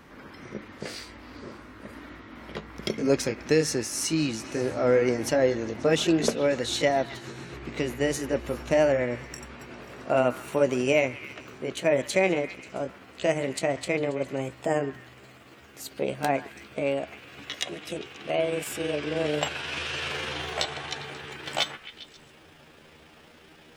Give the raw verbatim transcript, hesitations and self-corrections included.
It looks like this is seized already inside the bushings or the shaft, because this is the propeller uh, for the air. They try to turn it. I'll go ahead and try to turn it with my thumb. It's pretty hard. There you go. You can barely see it moving.